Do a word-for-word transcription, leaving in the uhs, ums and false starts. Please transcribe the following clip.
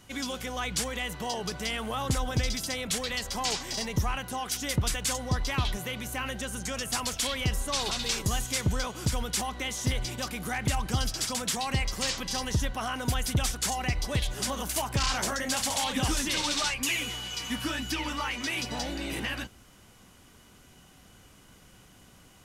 They be looking like, boy, that's bold, but damn well knowing they be saying, boy, that's cold. And they try to talk shit, but that don't work out, cause they be sounding just as good as how much Troy had sold. I mean, let's get real, go and talk that shit. Y'all can grab y'all guns, go and draw that clip, but y'all the shit behind the mic, so y'all should call that quits. Motherfucker, I done heard enough of all y'all shit. You couldn't do it like me, you couldn't do it like me. And